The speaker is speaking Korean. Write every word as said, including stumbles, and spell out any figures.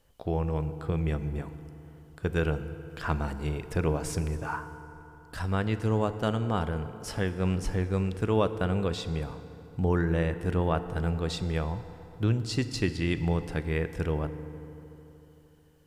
구워놓은 그 몇 명, 그들은 가만히 들어왔습니다. 가만히 들어왔다는 말은 살금살금 들어왔다는 것이며 몰래 들어왔다는 것이며 눈치채지 못하게 들어왔